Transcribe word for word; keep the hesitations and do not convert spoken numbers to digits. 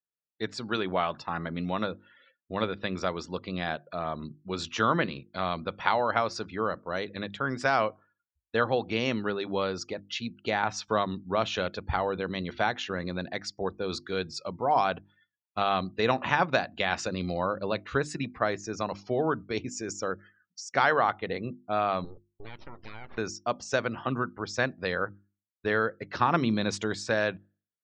it's a really wild time. I mean, one of one of the things I was looking at um, was Germany, um, the powerhouse of Europe, right? And it turns out their whole game really was get cheap gas from Russia to power their manufacturing and then export those goods abroad. Um, they don't have that gas anymore. Electricity prices on a forward basis are skyrocketing. Um, is up seven hundred percent there. Their economy minister said